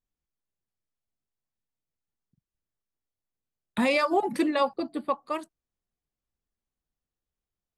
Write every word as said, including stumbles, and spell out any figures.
هي ممكن لو كنت فكرت